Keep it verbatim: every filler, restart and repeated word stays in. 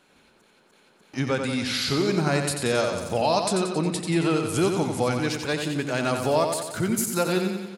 Über die Schönheit der Worte und ihre Wirkung wollen wir sprechen mit einer Wortkünstlerin,